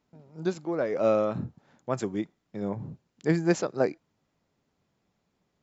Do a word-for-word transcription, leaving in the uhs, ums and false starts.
just go like uh once a week you know there's there's some like